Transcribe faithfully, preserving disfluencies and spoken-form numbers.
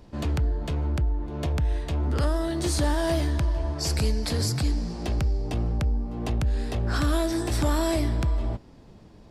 Blowing desire, skin to skin, heart on fire.